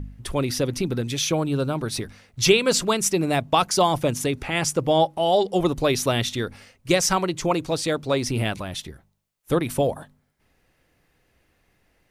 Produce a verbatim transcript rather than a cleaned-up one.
twenty seventeen, but I'm just showing you the numbers here. Jameis Winston and that Bucs offense, they passed the ball all over the place last year. Guess how many twenty-plus yard plays he had last year? thirty-four.